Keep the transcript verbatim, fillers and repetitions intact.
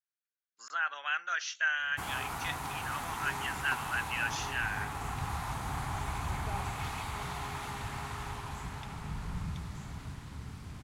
زدومند داشتن یا اینکه اینا با هم یه زدومندی داشتن؟